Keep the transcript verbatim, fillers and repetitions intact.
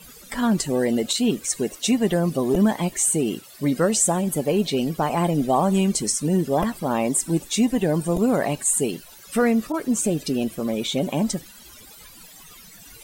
Contour in the cheeks with Juvederm Voluma X C. Reverse signs of aging by adding volume to smooth laugh lines with Juvederm Volure X C. For important safety information and to